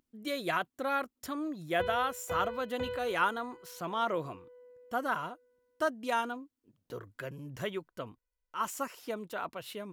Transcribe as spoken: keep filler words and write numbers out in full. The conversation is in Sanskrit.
अद्य यात्रार्थं यदा सार्वजनिकयानं समारोहं तदा तद्यानं दुर्गन्धयुक्तं, असह्यं च अपश्यम्।